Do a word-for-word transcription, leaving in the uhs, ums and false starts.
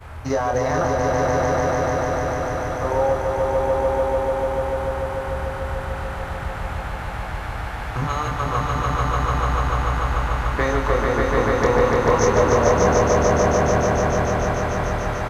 जा रहे हैं तो बिल्कुल बिल्कुल